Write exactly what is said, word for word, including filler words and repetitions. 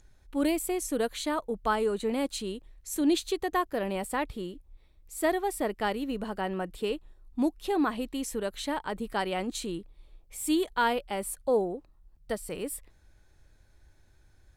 पुरेसे सुरक्षा उपाय योजण्याची सुनिश्चितता करण्यासाठी, सर्व सरकारी विभागांमध्ये मुख्य माहिती सुरक्षा अधिकाऱ्यांची सीआयएसओ तसेच